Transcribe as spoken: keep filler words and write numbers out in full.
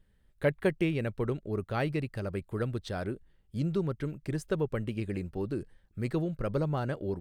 கட்கட்டே எனப்படும் ஒரு காய்கறி கலவை குழம்புச் சாறு இந்து மற்றும் கிறிஸ்தவ பண்டிகைகளின் போது மிகவும் பிரபலமான ஓர்